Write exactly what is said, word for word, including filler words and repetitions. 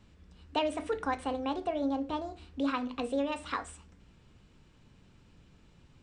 There is a food court selling Mediterranean penne behind Azaria's house.